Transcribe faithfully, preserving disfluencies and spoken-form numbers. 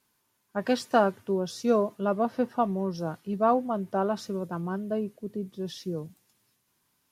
Aquesta actuació la va fer famosa i va augmentar la seva demanda i cotització.